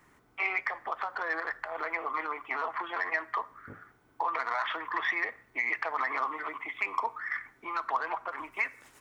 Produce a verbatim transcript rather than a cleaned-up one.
eh, Campo Santa debe haber estado el año dos mil veintidós en funcionamiento, con retraso inclusive, y hoy estamos en el año dos mil veinticinco, y no podemos permitir